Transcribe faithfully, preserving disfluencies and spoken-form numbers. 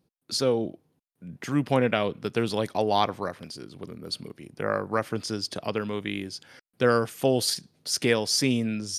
So Drew pointed out that there's like a lot of references within this movie. There are references to other movies. There are full scale scenes